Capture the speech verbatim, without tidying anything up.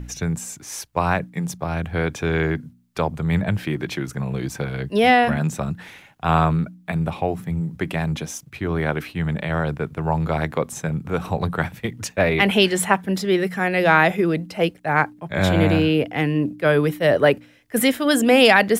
instance, spite inspired her to dob them in and fear that she was going to lose her yeah. grandson. Um, and the whole thing began just purely out of human error that the wrong guy got sent the holographic tape. And he just happened to be the kind of guy who would take that opportunity uh, and go with it. Like, because if it was me, I'd just